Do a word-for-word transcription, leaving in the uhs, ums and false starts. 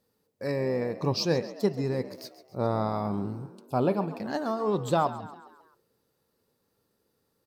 ε, κροσέ και direct, ε, θα λέγαμε και ένα, ένα όλο jab.